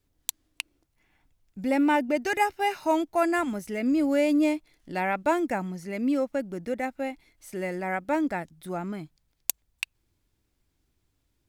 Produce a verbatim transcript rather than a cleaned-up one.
Blemagbedoɖaƒe xɔ ŋkɔ na moslemiwoe nye Larabanga moslemiwo ƒe gbedoɖaƒe si le Larabanga dua me.